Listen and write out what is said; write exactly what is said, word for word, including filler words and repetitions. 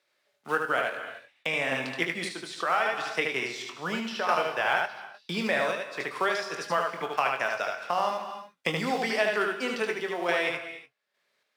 regret it. And if you subscribe, just take a screenshot of that, email it to Chris at smart people podcast dot com, and you will be entered into the giveaway